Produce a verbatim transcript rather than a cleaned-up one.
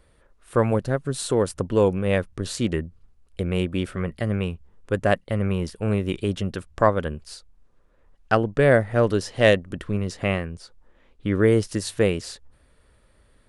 From whatever source the blow may have proceeded, it may be from an enemy, but that enemy is only the agent of Providence. Albert held his head between his hands. He raised his face.